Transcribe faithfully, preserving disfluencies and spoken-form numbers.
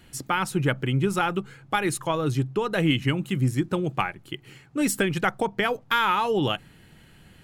espaço de aprendizado para escolas de toda a região que visitam o parque. No estande da Copel, a aula